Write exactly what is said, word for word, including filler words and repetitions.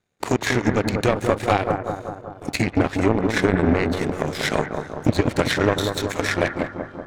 Kutsche über die Dörfer fahren und hielt nach jungen, schönen Mädchen Ausschau, um sie auf das Schloss zu verschleppen.